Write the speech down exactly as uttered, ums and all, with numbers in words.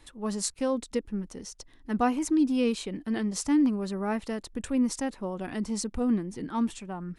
was a skilled diplomatist, and by his mediation an understanding was arrived at between the stadholder and his opponent in Amsterdam.